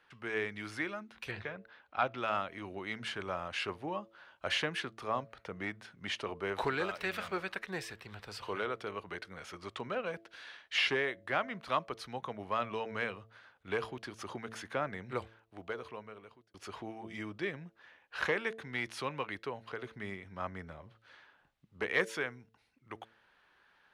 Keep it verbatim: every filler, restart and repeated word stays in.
בניו זילנד, כן. כן? עד לאירועים של השבוע, השם של טראמפ תמיד משתרבב. כולל הטבח בבית הכנסת, אם אתה זוכר. כולל הטבח בבית הכנסת. זאת אומרת, שגם אם טראמפ עצמו כמובן לא אומר, לכו תרצחו מקסיקנים, לא. והוא בטח לא אומר, לכו תרצחו יהודים, חלק מצאן מרעיתו, חלק ממאמיניו, בעצם